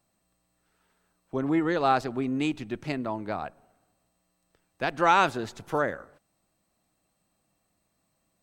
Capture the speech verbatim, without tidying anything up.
when we realize that we need to depend on God. That drives us to prayer.